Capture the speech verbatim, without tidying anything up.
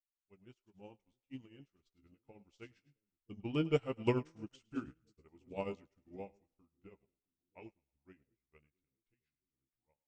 When Miss Gramont was keenly interested in the conversation, then Belinda had learned from experience that it was wiser to go off with her devil out of the range of any temptation to interrupt.